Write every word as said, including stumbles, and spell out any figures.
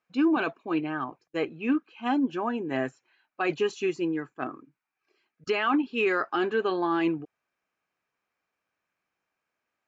I do want to point out that you can join this by just using your phone. Down here under the line